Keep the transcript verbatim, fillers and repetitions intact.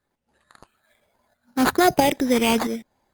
Москва, парк Зарядье.